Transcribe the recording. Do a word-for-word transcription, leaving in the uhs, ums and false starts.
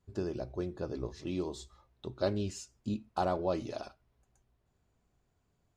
de la cuenca de los ríos Tocantins y Araguaia.